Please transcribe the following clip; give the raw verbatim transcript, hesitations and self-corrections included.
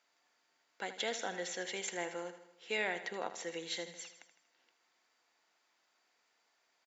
But just on the surface level, here are two observations.